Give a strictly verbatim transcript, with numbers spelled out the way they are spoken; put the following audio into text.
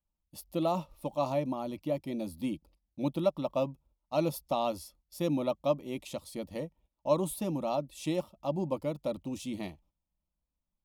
اصطلاح فقہائے مالکیہ کے نزدیک مطلق لقب الاستاذ سے ملقب ایک شخصیت ہے اور اس سے مراد شیخ ابو بکر طرطوشی ہیں۔